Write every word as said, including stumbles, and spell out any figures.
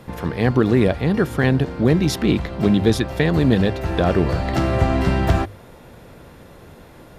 from Amber Leah and her friend Wendy Speak when you visit family minute dot org.